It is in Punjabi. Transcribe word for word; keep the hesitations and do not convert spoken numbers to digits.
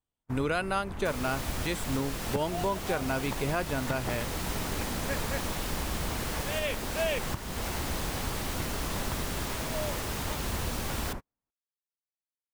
ਨੂਰਾਨਾਂਗ ਝਰਨਾ, ਜਿਸ ਨੂੰ ਬੋਂਗ ਬੋਂਗ ਝਰਨਾ ਵੀ ਕਿਹਾ ਜਾਂਦਾ ਹੈ,